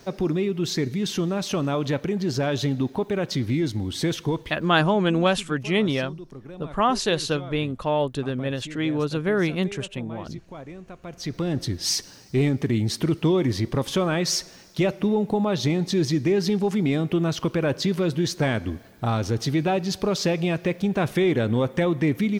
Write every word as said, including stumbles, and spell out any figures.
por meio do Serviço Nacional de Aprendizagem do Cooperativismo, SESCOP. At my home in West Virginia, the process of being called to the ministry was a very interesting one. quarenta participantes, entre instrutores e profissionais, que atuam como agentes de desenvolvimento nas cooperativas do Estado. As atividades prosseguem até quinta-feira no Hotel De Ville